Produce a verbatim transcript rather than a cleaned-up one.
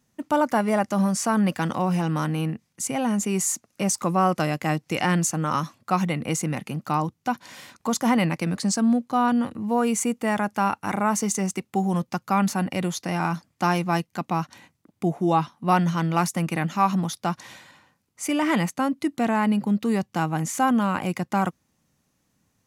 Nyt palataan vielä tuohon Sannikan ohjelmaan, niin siellähän siis Esko Valtoja käytti N-sanaa kahden esimerkin kautta, koska hänen näkemyksensä mukaan voi siteerata rasistisesti puhunutta kansanedustajaa tai vaikkapa puhua vanhan lastenkirjan hahmosta, sillä hänestä on typerää niin kuin tuijottaa vain sanaa eikä tarkoittaa.